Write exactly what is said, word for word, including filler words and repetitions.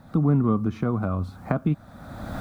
the window of the show house. Happy